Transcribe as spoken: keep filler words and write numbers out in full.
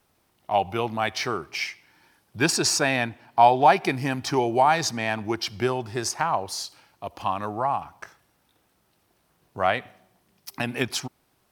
I'll build my church. This is saying, I'll liken him to a wise man which built his house upon a rock. Right? And it's